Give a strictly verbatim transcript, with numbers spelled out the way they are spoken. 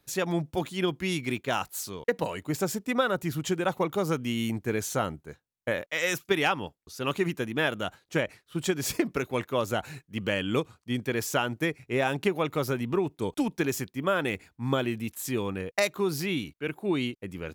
Siamo un pochino pigri, cazzo. E poi questa settimana ti succederà qualcosa di interessante. Eh, eh, speriamo, se no che vita di merda. Cioè, succede sempre qualcosa di bello, di interessante e anche qualcosa di brutto. Tutte le settimane, maledizione. È così, per cui è divertente.